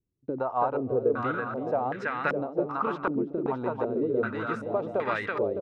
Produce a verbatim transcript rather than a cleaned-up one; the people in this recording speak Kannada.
ಆರಂಭದಲ್ಲಿ ಚಾಂದ್ ತನ್ನ ಉತ್ಕೃಷ್ಟ ಮಟ್ಟದಲ್ಲಿದ್ದಾನೆ ಎಂಬುದು ಸ್ಪಷ್ಟವಾಯಿತು.